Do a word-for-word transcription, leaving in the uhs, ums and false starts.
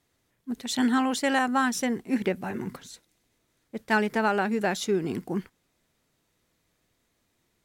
Mutta jos hän halusi elää vaan sen yhden vaimon kanssa. Että oli tavallaan hyvä syy niin kuin